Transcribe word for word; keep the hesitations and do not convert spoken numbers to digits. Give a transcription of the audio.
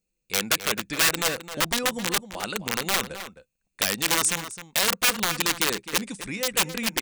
എന്റെ ക്രെഡിറ്റ് കാർഡിന് ഉപയോഗമുള്ള പല ഗുണങ്ങളുണ്ട്. കഴിഞ്ഞ ദിവസം എയർപോർട്ട് ലോഞ്ചിലേക്ക് എനിക്ക് ഫ്രീ ആയിട്ട് എൻട്രി കിട്ടി.